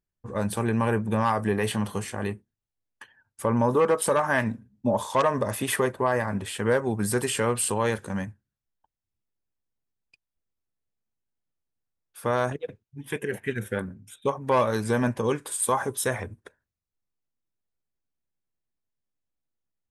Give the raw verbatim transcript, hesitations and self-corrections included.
نصلي المغرب جماعة قبل العشاء ما تخش عليه. فالموضوع ده بصراحة يعني مؤخرا بقى فيه شوية وعي عند الشباب، وبالذات الشباب الصغير كمان. فهي الفكرة في كده فعلا، الصحبة زي ما انت قلت، الصاحب ساحب.